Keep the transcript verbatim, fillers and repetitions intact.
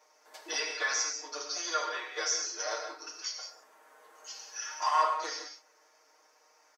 एक कैसी कुदरती है और एक कैसी गैर कुदरती। आपके